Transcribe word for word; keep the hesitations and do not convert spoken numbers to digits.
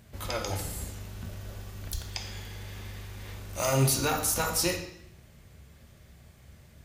Clever. And that's that's it.